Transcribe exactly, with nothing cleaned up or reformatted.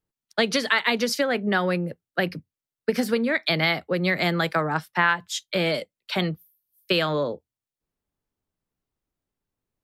like just, I, I just feel like knowing like, because when you're in it, when you're in like a rough patch, it can feel